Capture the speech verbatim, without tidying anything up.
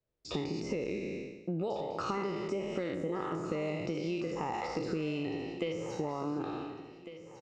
twenty-two. What kind of difference in atmosphere did you detect between this one